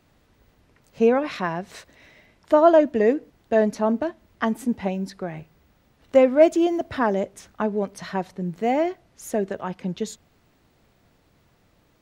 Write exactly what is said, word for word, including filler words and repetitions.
Here I have Phthalo Blue, Burnt Umber and some Payne's Grey. They're ready in the palette. I want to have them there so that I can just